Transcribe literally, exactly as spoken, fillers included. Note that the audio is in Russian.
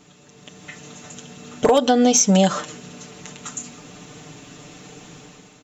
проданный смех